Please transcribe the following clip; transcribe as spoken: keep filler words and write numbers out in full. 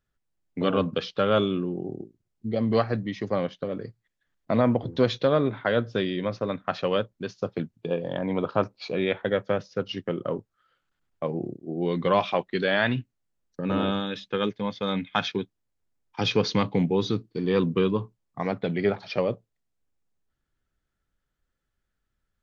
مجرد بشتغل وجنبي واحد بيشوف انا بشتغل ايه. انا ب- كنت بشتغل حاجات زي مثلا حشوات لسه في البدايه، يعني ما دخلتش اي حاجه فيها سيرجيكال او او جراحه وكده يعني. تمام. فانا اشتغلت مثلا حشوه حشوه اسمها كومبوزيت اللي هي البيضه. عملت قبل كده حشوات.